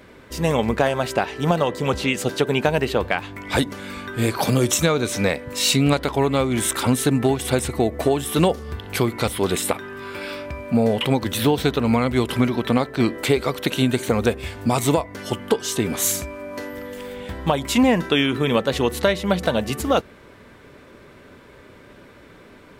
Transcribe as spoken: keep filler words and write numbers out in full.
いちねんを迎えました。今のお気持ち率直にいかがでしょうか。はい、えー、このいちねんはですね、新型コロナウイルス感染防止対策を講じての教育活動でした。もうともかく児童生徒の学びを止めることなく計画的にできたので、まずはほっとしています。まあ、いちねんというふうに私お伝えしましたが、実は